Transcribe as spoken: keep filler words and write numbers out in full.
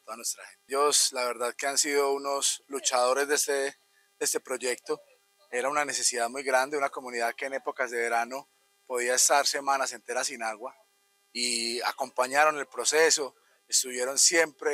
toda nuestra gente. Ellos, la verdad que han sido unos luchadores de este, de este proyecto. Era una necesidad muy grande, una comunidad que en épocas de verano podía estar semanas enteras sin agua, y acompañaron el proceso, estuvieron siempre